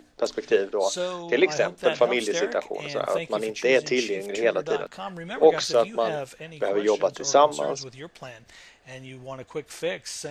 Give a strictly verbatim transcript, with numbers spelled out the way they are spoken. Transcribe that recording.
perspektiv då, till exempel familjesituation, så att man inte är tillgänglig hela tiden. Också att man behöver jobba tillsammans.